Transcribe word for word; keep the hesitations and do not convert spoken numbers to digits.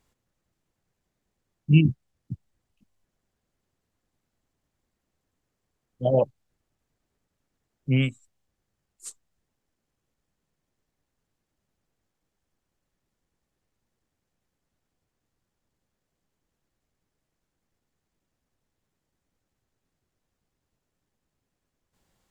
مم. اه. مم.